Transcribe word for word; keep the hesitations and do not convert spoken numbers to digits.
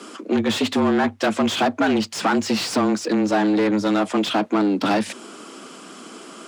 eine Geschichte, wo man merkt, davon schreibt man nicht zwanzig Songs in seinem Leben, sondern davon schreibt man drei,